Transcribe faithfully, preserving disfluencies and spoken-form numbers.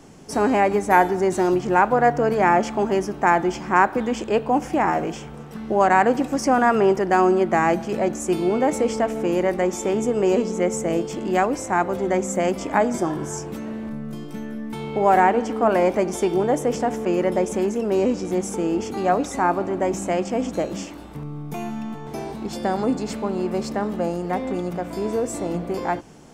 São realizados exames laboratoriais com resultados rápidos e confiáveis. O horário de funcionamento da unidade é de segunda a sexta-feira, das seis e meia às dezessete e aos sábados, das sete às onze. O horário de coleta é de segunda a sexta-feira, das seis e meia às dezesseis e aos sábados, das sete às dez. Estamos disponíveis também na Clínica Physiocenter,